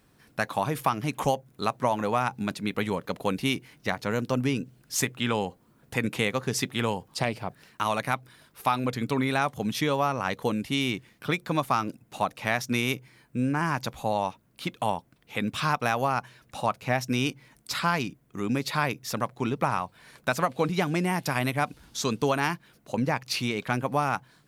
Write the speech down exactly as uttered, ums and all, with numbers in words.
แต่ขอให้ฟังให้ครบรับรองเลยว่ามันจะมีประโยชน์กับคนที่อยากจะเริ่มต้นวิ่งสิบกิโล เท็น เค ก็คือสิบกิโลใช่ครับเอาละครับฟังมาถึงตรงนี้แล้วผมเชื่อว่าหลายคนที่คลิกเข้ามาฟังพอดแคสต์นี้น่าจะพอคิดออกเห็นภาพแล้วว่าพอดแคสต์นี้ใช่หรือไม่ใช่สำหรับคุณหรือเปล่าแต่สำหรับคนที่ยังไม่แน่ใจนะครับส่วนตัวนะผมอยากเชียร์อีกครั้งครับว่า